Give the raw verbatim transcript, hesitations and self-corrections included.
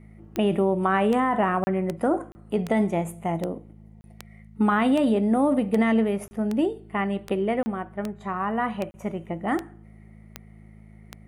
మీరు మాయా రావణునితో యుద్ధం చేస్తారు. మాయ ఎన్నో విఘ్నాలు వేస్తుంది, కానీ పిల్లలు మాత్రం చాలా హెచ్చరికగా